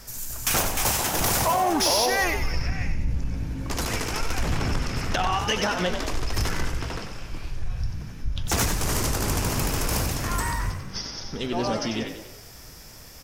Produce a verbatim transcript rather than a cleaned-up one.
Oh, shit! Oh, they got me. Maybe there's my T V.